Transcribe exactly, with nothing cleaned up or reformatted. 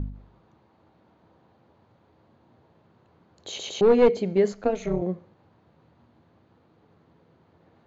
Чего я тебе скажу?